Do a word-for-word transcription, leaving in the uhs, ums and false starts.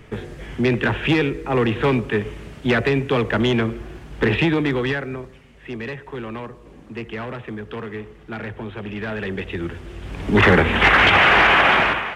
Mientras fiel al horizonte y atento al camino, presido mi gobierno si merezco el honor de que ahora se me otorgue la responsabilidad de la investidura. Muchas gracias.